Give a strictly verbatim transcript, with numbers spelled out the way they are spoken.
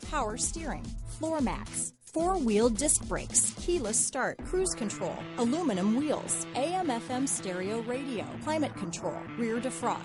power steering, floor mats, four-wheel disc brakes, keyless start, cruise control, aluminum wheels, A M F M stereo radio, climate control, rear defrost.